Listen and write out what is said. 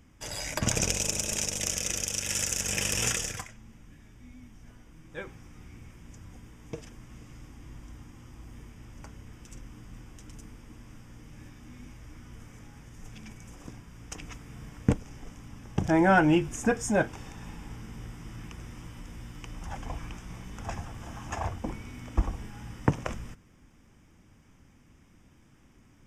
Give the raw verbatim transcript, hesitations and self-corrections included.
Nope. Hang on, need snip snip.